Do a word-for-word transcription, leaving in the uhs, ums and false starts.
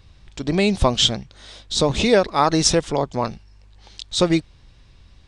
to the main function. So here R is a float one. So we